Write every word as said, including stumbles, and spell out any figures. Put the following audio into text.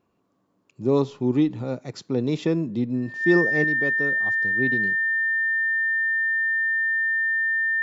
those who read her explanation didn't feel any better after reading it